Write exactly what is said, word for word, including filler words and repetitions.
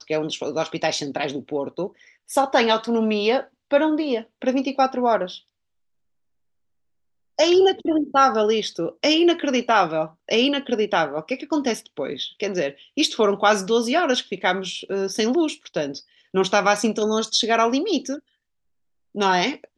que é um dos hospitais centrais do Porto, só tem autonomia para um dia, para vinte e quatro horas. É inacreditável isto, é inacreditável, é inacreditável. O que é que acontece depois? Quer dizer, isto foram quase doze horas que ficámos uh, sem luz, portanto, não estava assim tão longe de chegar ao limite, não é?